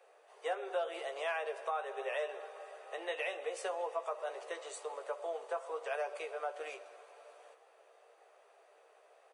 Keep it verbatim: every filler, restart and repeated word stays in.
ينبغي أن يعرف طالب العلم أن العلم ليس هو فقط أنك تجلس ثم تقوم تخرج على كيف ما تريد.